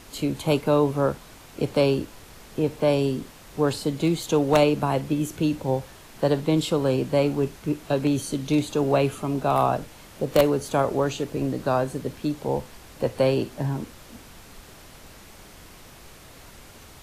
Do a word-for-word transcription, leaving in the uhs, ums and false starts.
to take over if they if they were seduced away by these people, that eventually they would be, uh, be seduced away from God, that they would start worshiping the gods of the people that they um,